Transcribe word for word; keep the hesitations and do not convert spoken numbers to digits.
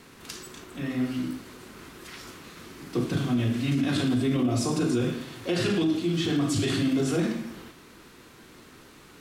טוב, תכף אני אדגים איך הם הבינו לעשות את זה. איך הם בודקים שהם מצליחים בזה?